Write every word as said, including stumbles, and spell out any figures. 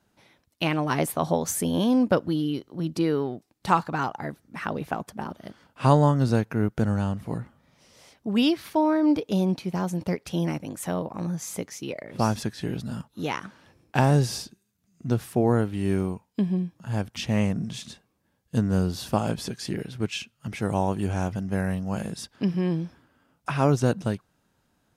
analyze the whole scene, but we we do talk about our how we felt about it. How long has that group been around for? We formed in two thousand thirteen, I think, so almost six years. Five, six years now. Yeah. As the four of you mm-hmm. have changed in those five, six years, which I'm sure all of you have in varying ways, mm-hmm. how does that like